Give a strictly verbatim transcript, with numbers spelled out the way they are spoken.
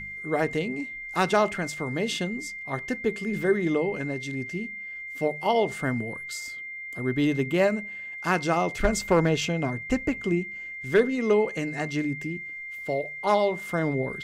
writing, agile transformations are typically very low in agility for all frameworks. I repeat it again, agile transformations are typically very low in agility for all frameworks.